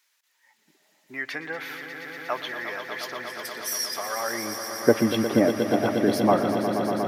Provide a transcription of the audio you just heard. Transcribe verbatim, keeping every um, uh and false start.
Near Tindouf, Algeria, there's still no Sahrawi refugee camp after Smart.